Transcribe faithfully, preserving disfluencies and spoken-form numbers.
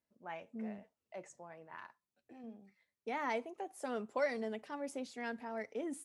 like mm. uh, exploring that. Yeah, I think that's so important. And the conversation around power is